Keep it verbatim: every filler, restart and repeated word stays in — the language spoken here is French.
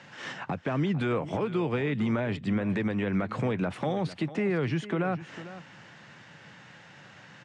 a permis de redorer l'image d'Emmanuel Macron et de la France, qui était jusque-là